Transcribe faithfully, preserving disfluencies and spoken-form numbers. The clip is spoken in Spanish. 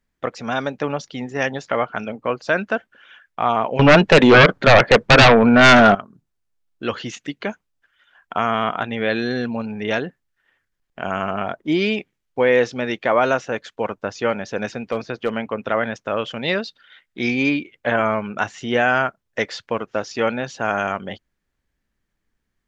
aproximadamente unos quince años trabajando en call center. Uh, uno anterior trabajé para una logística uh, a nivel mundial uh, y pues me dedicaba a las exportaciones. En ese entonces yo me encontraba en Estados Unidos y um, hacía exportaciones a México.